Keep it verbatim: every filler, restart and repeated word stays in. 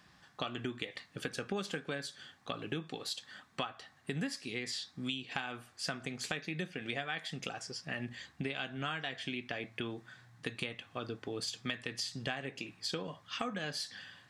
call a do get. If it's a post request, call a do post. But in this case, we have something slightly different. We have action classes, and they are not actually tied to the get or the post methods directly. So how does